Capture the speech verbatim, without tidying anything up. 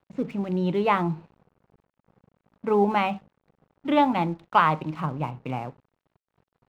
สือพิมพ์วันนี้หรือยังรู้ไหมเรื่องนั้นกลายเป็นข่าวใหญ่ไปแล้ว